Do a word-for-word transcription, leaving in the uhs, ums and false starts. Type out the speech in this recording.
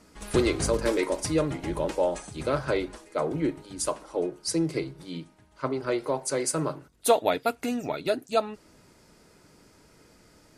歡迎收聽美國之音粵語廣播，而家係九月二十號星期二，下面係國際新聞。作為北京唯一陰